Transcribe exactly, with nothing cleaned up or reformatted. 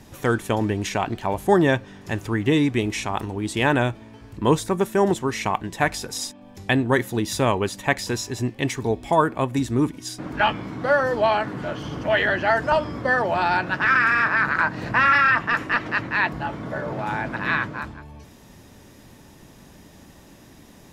third film being shot in California, and three D being shot in Louisiana, most of the films were shot in Texas. And rightfully so, as Texas is an integral part of these movies. Number one, the Sawyers are number one. Number one.